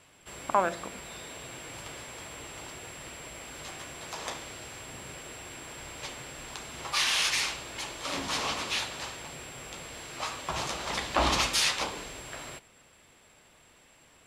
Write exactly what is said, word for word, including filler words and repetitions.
Alles goed.